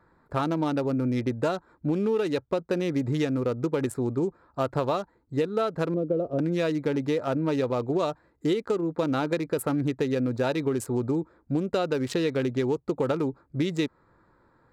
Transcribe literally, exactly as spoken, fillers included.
ಸ್ಥಾನಮಾನವನ್ನು ನೀಡಿದ್ದ ಮುನ್ನೂರ ಎಪ್ಪತ್ತನೇ ವಿಧಿಯನ್ನು ರದ್ದುಪಡಿಸುವುದು ಅಥವಾ ಎಲ್ಲ ಧರ್ಮಗಳ ಅನುಯಾಯಿಗಳಿಗೆ ಅನ್ವಯವಾಗುವ ಏಕರೂಪ ನಾಗರಿಕ ಸಂಹಿತೆಯನ್ನು ಜಾರಿಗೊಳಿಸುವುದು ಮುಂತಾದ ವಿಷಯಗಳಿಗೆ ಒತ್ತು ಕೊಡಲು ಬಿಜೆಪಿ